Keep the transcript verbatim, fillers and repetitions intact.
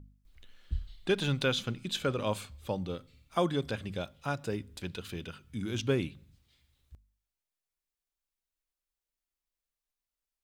Dit is een test van iets verderaf van de Audio-Technica A T twintig veertig U S B.